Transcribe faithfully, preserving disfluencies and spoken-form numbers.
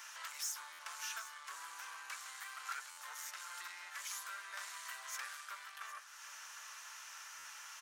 Ils sont en chapeau, veulent profiter du soleil, faire comme toi.